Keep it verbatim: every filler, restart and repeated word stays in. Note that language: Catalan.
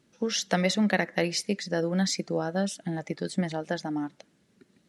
Els tipus també són característics de dunes situades en latituds més altes de Mart.